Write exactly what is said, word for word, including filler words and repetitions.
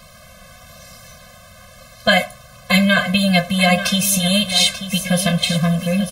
But I'm not being a B I T C H because I'm too hungry.